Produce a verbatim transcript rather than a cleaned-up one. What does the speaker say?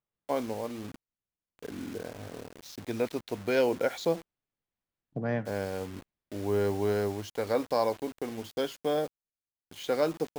آه، اللي هو ال ال السجلات الطبية والإحصا. تمام. آمم و و واشتغلت على طول في المستشفى، اشتغلت